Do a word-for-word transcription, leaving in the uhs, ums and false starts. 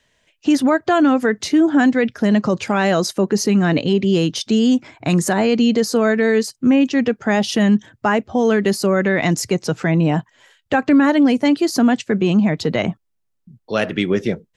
He's worked on over two hundred clinical trials focusing on A D H D, anxiety disorders, major depression, bipolar disorder, and schizophrenia. Doctor Mattingly, thank you so much for being here today. Glad to be with you.